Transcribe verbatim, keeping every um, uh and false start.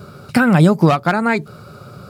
期間がよくわからない。